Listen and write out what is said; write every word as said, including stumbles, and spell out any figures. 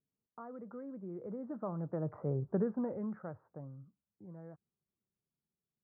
I would agree with you. It is a vulnerability, but isn't it interesting? You know,